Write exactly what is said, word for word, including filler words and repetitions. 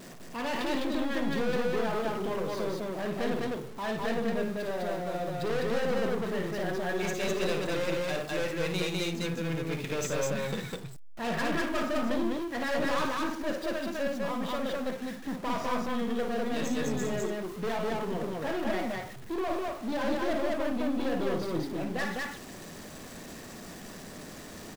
And actually, if you can J day after tomorrow, so I'll tell him. I'll tell him that uh, J is a good friend. So I'll just tell him that any any anything to do with it. So I one hundred percent win, and I will ask questions and I'm sure that to pass on you will have yes, yes, yes. Day after tomorrow. Coming back, you know, the idea of India does, and that that's